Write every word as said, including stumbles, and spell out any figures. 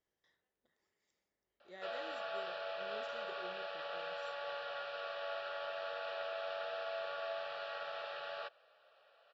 Yeah, that is the mostly the only purpose.